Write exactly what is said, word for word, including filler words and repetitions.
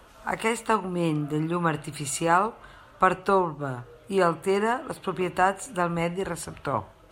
Aquest augment de llum artificial pertorba i altera les propietats del medi receptor.